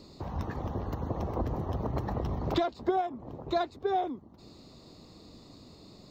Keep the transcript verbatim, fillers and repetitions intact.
Catch Ben! Catch Ben!